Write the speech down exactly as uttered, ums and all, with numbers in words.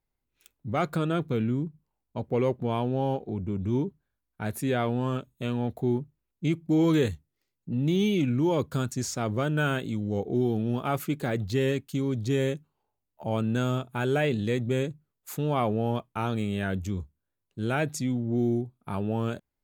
Bákan náà pẹ̀lú ọ̀pọ̀lọpọ̀ àwọn òdòdó àti àwọn ẹranko, ipò rẹ̀ ní ìlú ọ̀kan ti Savannah Ìwọ̀-oòrùn Áfíríkà jẹ́ kí ó jẹ́ ọ̀nà aláìlẹ́gbẹ́ fún àwọn arìnrìn-àjò láti wo àwọn